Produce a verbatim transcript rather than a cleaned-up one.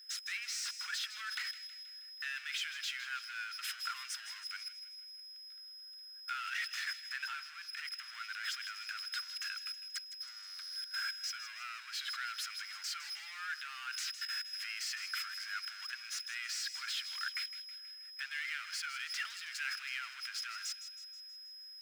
Space, question mark? And make sure that you have the, the full console open. Uh, and I would pick the one that actually doesn't have a tooltip. So uh, let's just grab something else. So r dot vsync, for example, and then space, question mark. And there you go. So it tells you exactly uh, what this does.